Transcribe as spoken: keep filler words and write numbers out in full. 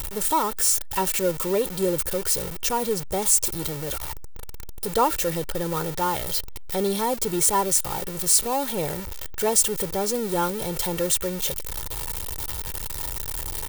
The fox, after a great deal of coaxing, tried his best to eat a little. The doctor had put him on a diet, and he had to be satisfied with a small hare dressed with a dozen young and tender spring chickens.